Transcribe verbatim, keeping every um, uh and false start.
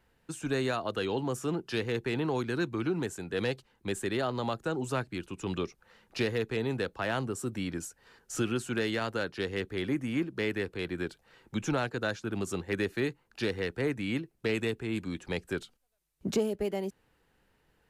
Süreyya aday olmasın, C H P'nin oyları bölünmesin demek meseleyi anlamaktan uzak bir tutumdur. C H P'nin de payandası değiliz. Sırrı Süreyya da C H P'li değil, B D P'lidir. Bütün arkadaşlarımızın hedefi C H P değil, B D P'yi büyütmektir. C H P'den